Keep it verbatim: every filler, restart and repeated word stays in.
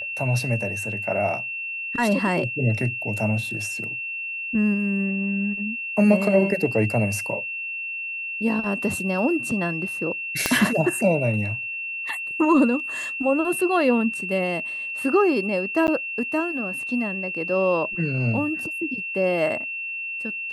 楽しめたりするから、一人はいはい。で行くの結構楽しいですよ。うーん。あんまカラオケとかえー、行かないですか？いやー、私ね、音痴なんですよ。あ、そうなんや。もの、ものすごい音痴で、すごいね、歌う、歌うのは好きなんだけど、うんうん。音痴すぎて、ちょっ